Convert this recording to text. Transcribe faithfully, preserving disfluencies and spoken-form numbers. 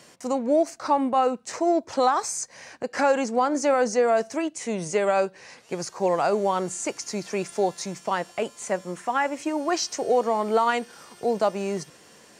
For the Wolf Combo Tool Plus, the code is one zero zero three two zero. Give us a call on oh one six two three four two five eight seven five. If you wish to order online, all W's